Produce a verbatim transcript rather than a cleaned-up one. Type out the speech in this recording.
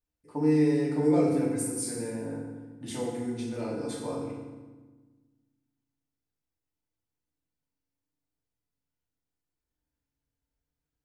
Come, come valuti la prestazione, diciamo, più in generale della squadra?